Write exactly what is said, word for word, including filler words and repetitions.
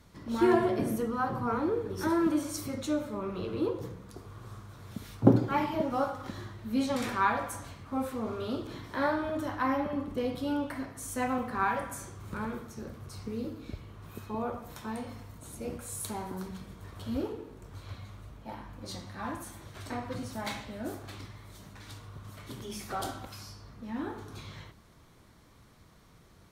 Here is the black one, and this is Future for Mimi. I have got vision cards here for me, and I'm taking seven cards. One, two, three, four, five, six, seven. Okay? Yeah, vision cards. I put this right here. These cards. Yeah.